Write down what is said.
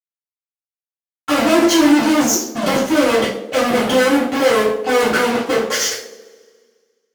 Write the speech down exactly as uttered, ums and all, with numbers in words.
Other changes differed in the gameplay or graphics.